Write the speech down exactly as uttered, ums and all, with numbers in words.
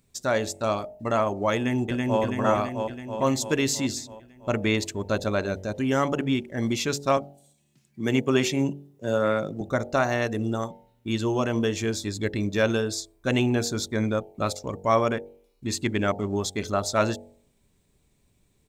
आहिस्ता बड़ा वायलेंट और बड़ा कॉन्स्पिरेसीज पर बेस्ड होता चला जाता है। तो यहाँ पर भी एक एम्बिशियस था, मैनिपुलेशन वो करता है Dimna, he is over ambitious, he is getting jealous, cunningness उसके अंदर, लस्ट फॉर पावर है, जिसकी बिना पे वो उसके खिलाफ साजिश